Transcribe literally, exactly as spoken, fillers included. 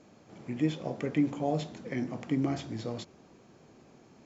reduce operating costs, and optimize resources.